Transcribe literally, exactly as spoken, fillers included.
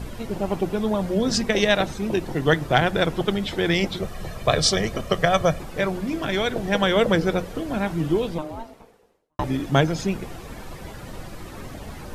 Eu tava tocando uma música e era assim, daí pegou a guitarra, era totalmente diferente. Eu sonhei que eu tocava, era um Mi maior e um Ré maior, mas era tão maravilhoso. Mas assim,